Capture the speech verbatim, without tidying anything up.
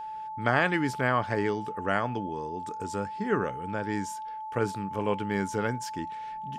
man who is now hailed around the world as a hero, and that is President Volodymyr Zelensky.